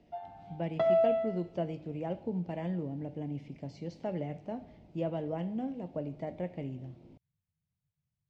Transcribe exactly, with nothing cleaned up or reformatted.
Verifica el producte editorial comparant-lo amb la planificació establerta i avaluant-ne la qualitat requerida.